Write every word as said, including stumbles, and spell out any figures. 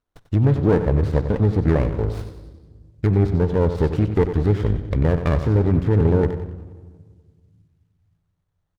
You must work on the separateness of your ankles. Your knees must also keep their position and not oscillate internally or